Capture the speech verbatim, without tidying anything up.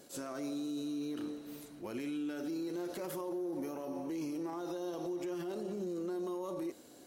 سعير وللذين كفروا بربهم عذاب جهنم وبئس